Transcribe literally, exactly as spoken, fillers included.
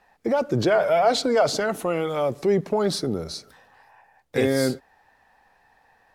They got the Jack. I actually got San Fran uh, three points in this. It's, and